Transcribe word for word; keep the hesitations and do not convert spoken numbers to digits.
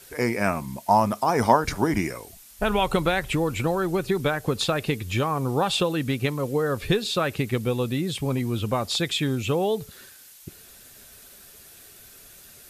A M on iHeartRadio. And welcome back. George Noory with you, back with psychic John Russell. He became aware of his psychic abilities when he was about six years old.